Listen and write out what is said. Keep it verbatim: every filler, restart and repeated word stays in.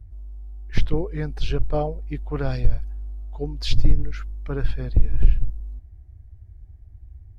Estou entre Japão e Coreia como destinos para férias.